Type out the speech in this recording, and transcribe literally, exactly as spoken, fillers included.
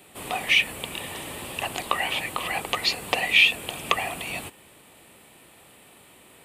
motion, and the graphic representation of Brownian